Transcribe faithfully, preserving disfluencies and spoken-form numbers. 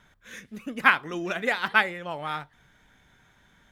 อยากรู้แล้วเนี่ยอะไรบอกมา